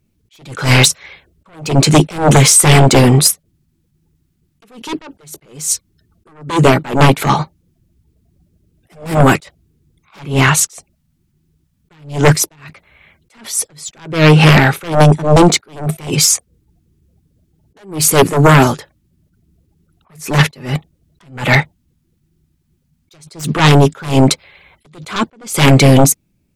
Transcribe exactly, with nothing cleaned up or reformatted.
she declares, pointing to the endless sand dunes. If we keep up this pace, we will be there by nightfall. And then what? Hattie asks. Bryony looks back, tufts of strawberry hair framing a mint-green face. Then we save the world. What's left of it, I mutter. Just as Bryony claimed, at the top of the sand dunes,